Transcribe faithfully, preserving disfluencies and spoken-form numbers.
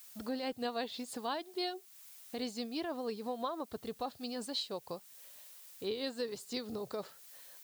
гулять на вашей свадьбе», — резюмировала его мама, потрепав меня за щеку. «И завести внуков.